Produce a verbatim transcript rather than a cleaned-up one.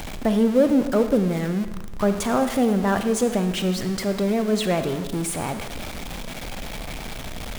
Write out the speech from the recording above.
But he wouldn't open them or tell a thing about his adventures until dinner was ready, he said.